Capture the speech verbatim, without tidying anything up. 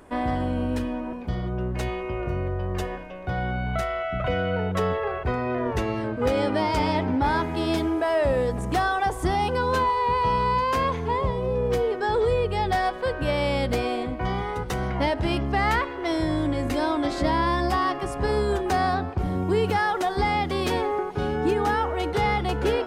Well, that mockingbird's gonna sing away, but we gonna forget it. That big fat moon is gonna shine like a spoon, but we gonna let it. You won't regret it. Kick